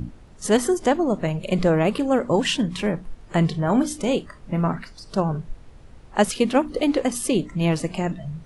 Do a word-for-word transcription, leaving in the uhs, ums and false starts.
"This is developing into a regular ocean trip, and no mistake," remarked Tom, as he dropped into a seat near the cabin.